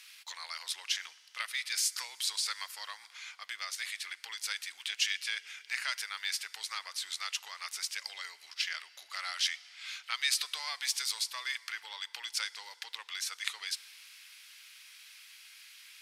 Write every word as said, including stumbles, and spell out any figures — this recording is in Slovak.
konalého zločinu. Trafíte stĺp so semaforom, aby vás nechytili policajti, utečiete, necháte na mieste poznávaciu značku a na ceste olejovú čiaru ku garáži. Namiesto toho, aby ste zostali, privolali policajtov a podrobili sa dýchovej